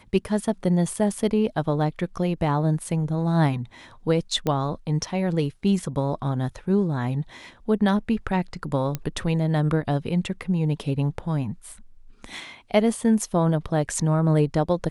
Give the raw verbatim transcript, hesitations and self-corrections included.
because of the necessity of electrically balancing the line, which, while entirely feasible on a through line, would not be practicable between a number of intercommunicating points. Edison's phonoplex normally doubled the